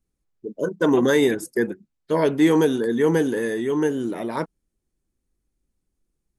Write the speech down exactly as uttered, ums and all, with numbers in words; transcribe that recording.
يبقى انت مميز كده. تقعد دي يوم ال... اليوم ال... يوم الالعاب